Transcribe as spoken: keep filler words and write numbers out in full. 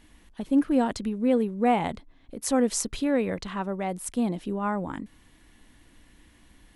I think we ought to be really red. It's sort of superior to have a red skin if you are one.